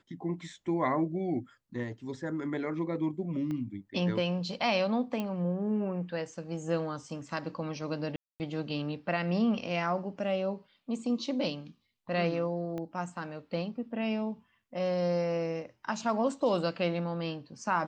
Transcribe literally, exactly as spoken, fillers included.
que conquistou algo, né, que você é o melhor jogador do mundo, entendeu? Entendi. É, eu não tenho muito essa visão assim, sabe, como jogador de videogame. Pra mim é algo pra eu me sentir bem, pra Uhum. eu passar meu tempo e pra eu é, achar gostoso aquele momento, sabe?